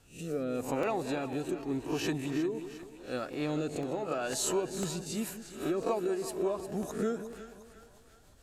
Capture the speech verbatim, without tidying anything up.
Euh, enfin voilà, on se dit à bientôt pour une prochaine vidéo. Euh, et en attendant, bah, sois positif et encore de l'espoir pour que